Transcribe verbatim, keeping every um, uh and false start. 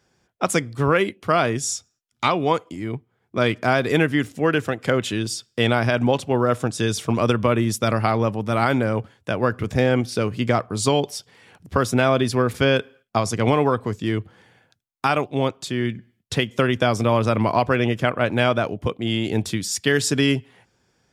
That's a great price. I want you. Like, I had interviewed four different coaches, and I had multiple references from other buddies that are high level that I know that worked with him. So he got results. The personalities were a fit. I was like, I want to work with you. I don't want to take thirty thousand dollars out of my operating account right now. That will put me into scarcity.